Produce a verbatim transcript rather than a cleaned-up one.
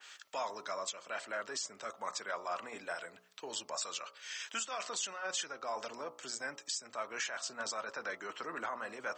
Bağlı qalacaq, rəflərdə istintaq materiallarını illərin tozu basacaq. Düzdür, artıq cinayət işi də qaldırılıb, prezident istintaqı şəxsi nəzarətə də götürüb, İlham Əliyev və